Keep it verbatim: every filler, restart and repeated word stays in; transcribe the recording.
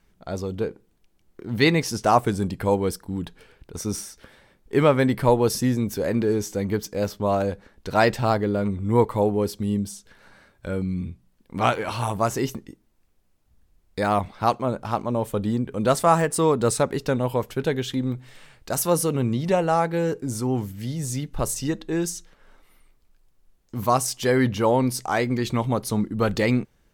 Also de- wenigstens dafür sind die Cowboys gut. Das ist immer, wenn die Cowboys-Season zu Ende ist, dann gibt es erstmal drei Tage lang nur Cowboys-Memes. Ähm, was ich, ja, hat man, hat man auch verdient. Und das war halt so, das habe ich dann auch auf Twitter geschrieben, das war so eine Niederlage, so wie sie passiert ist, was Jerry Jones eigentlich nochmal zum Überdenken